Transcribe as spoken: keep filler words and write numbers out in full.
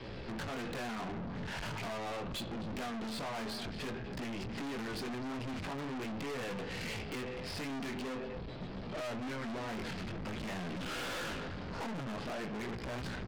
cut it down, uh, down to size to fit the theaters. And then when he finally did, it seemed to get uh, new life again. I don't know if I agree with that.